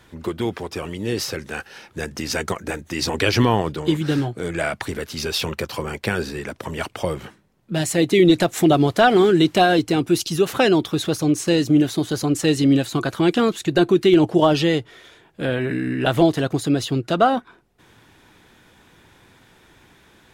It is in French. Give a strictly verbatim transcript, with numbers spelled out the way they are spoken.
Godot, pour terminer, celle d'un, d'un, désaga- d'un désengagement. Donc, évidemment. Euh, la privatisation de quatre-vingt-quinze est la première preuve. Bah, ça a été une étape fondamentale. Hein. L'État était un peu schizophrène entre soixante-seize, mille neuf cent soixante-seize et mille neuf cent quatre-vingt-quinze, parce que d'un côté, il encourageait euh, la vente et la consommation de tabac.